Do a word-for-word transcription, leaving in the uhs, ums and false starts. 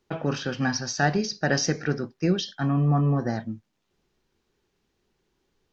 Recursos necessaris per a ser productius en un món modern.